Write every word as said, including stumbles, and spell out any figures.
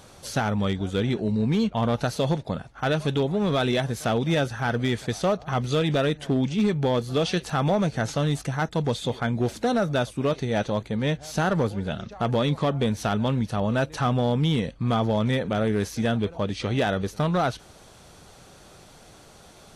سرمایه‌گذاری عمومی آن را تصاحب کند. هدف دوم ولیعهد سعودی از حربه فساد ابزاری برای توجیه بازداشت تمام کسانی است که حتی با سخن گفتن از دستورات هیئت حاکمه سر باز می‌زنند و با این کار بن سلمان می‌تواند تمامی موانع برای رسیدن به پادشاهی عربستان را از